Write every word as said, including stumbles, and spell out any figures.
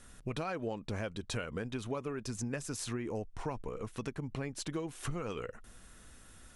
What I want to have determined is whether it is necessary or proper for the complaints to go further.